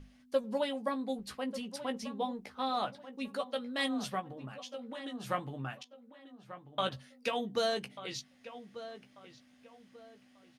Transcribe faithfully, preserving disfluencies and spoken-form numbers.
The Royal Rumble twenty twenty-one card. We've got the men's Rumble match, the women's Rumble match. Goldberg is Goldberg is Goldberg is